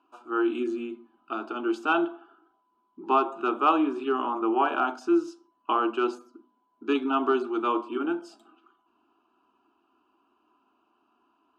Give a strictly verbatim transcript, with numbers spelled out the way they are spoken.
very easy uh, to understand. But the values here on the y-axis are just big numbers without units.